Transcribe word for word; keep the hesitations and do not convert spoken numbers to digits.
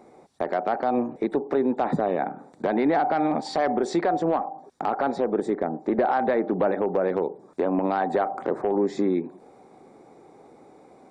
Saya katakan itu perintah saya. Dan ini akan saya bersihkan semua. Akan saya bersihkan. Tidak ada itu baleho-baleho yang mengajak revolusi.